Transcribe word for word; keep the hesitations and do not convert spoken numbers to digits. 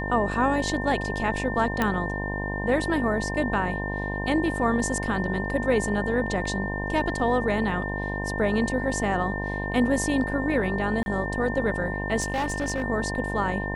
Oh, how I should like to capture Black Donald. There's my horse, goodbye. And before Missus Condiment could raise another objection, Capitola ran out, sprang into her saddle, and was seen careering down the hill toward the river as fast as her horse could fly.